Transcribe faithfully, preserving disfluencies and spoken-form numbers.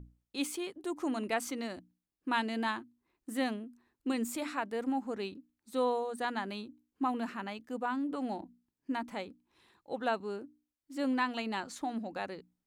एसे दुखु मोनगासिनो मानोना जों मोनसे हादोर महरै ज' जानानै मावनो हानाय गोबां दङ, नाथाय अब्लाबो जों नांलायना सम हगारो।